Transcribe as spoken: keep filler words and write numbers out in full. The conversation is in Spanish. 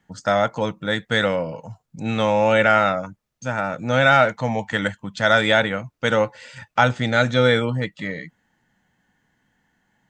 gustaba Coldplay, pero no era, o sea, no era como que lo escuchara a diario, pero al final yo deduje que